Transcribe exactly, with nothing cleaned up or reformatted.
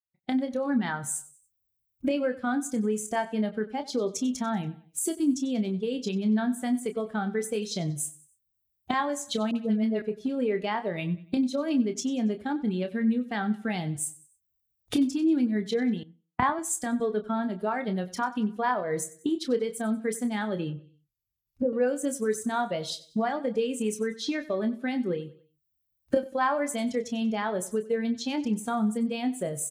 and the Dormouse. They were constantly stuck in a perpetual tea time, sipping tea and engaging in nonsensical conversations. Alice joined them in their peculiar gathering, enjoying the tea and the company of her newfound friends. Continuing her journey, Alice stumbled upon a garden of talking flowers, each with its own personality. The roses were snobbish, while the daisies were cheerful and friendly. The flowers entertained Alice with their enchanting songs and dances.